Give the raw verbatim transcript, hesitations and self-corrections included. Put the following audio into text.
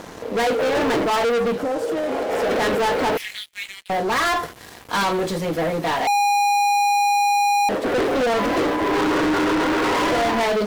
right there. My body would be closer. Sometimes laptop my lap, um, which is a very bad idea. Go ahead and